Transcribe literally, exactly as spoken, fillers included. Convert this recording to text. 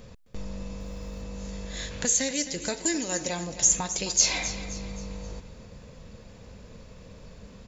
Посоветуй, какую мелодраму посмотреть.